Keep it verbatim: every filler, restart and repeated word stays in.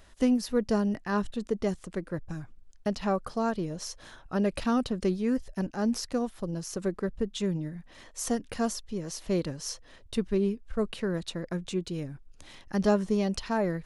things were done after the death of Agrippa, and how Claudius, on account of the youth and unskilfulness of Agrippa Junior, sent Cuspius Fadus to be procurator of Judea, and of the entire